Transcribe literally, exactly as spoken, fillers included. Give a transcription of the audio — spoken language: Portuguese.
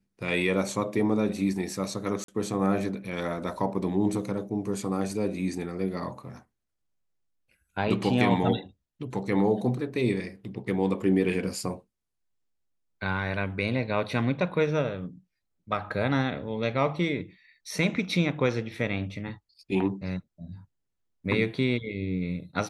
Daí era só tema da Disney, só, só que era os personagens é, da Copa do Mundo, só que era com personagens da Disney, era legal, cara. Do Aí tinha um Pokémon. também. Do Pokémon eu completei, velho. Do Pokémon da primeira geração. Ah, era bem legal. Tinha muita coisa bacana, né? O legal é que sempre tinha coisa diferente, né? Sim. É, meio que as